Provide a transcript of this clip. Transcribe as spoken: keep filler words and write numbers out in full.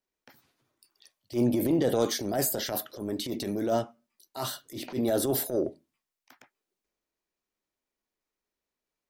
Den Gewinn der deutschen Meisterschaft kommentierte Müller: „Ach, ich bin ja so froh.